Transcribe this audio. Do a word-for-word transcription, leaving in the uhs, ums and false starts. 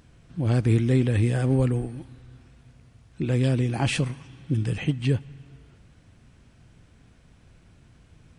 وهذه الليلة هي أول ليالي العشر من ذي الحجة،